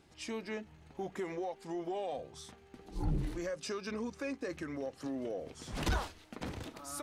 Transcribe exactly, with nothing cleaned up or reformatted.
children who can walk through walls. We have children who think they can walk through walls.